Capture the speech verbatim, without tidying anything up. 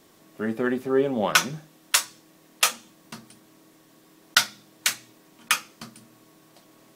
three thirty-three and one.